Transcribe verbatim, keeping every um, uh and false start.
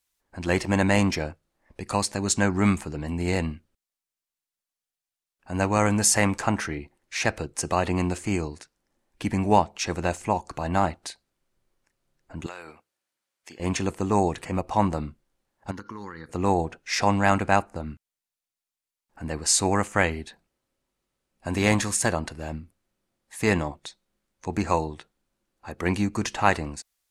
and laid him in a manger, because there was no room for them in the inn. And there were in the same country shepherds abiding in the field, keeping watch over their flock by night. And lo, the angel of the Lord came upon them, and the glory of the Lord shone round about them. And they were sore afraid. And the angel said unto them, Fear not, for behold, I bring you good tidings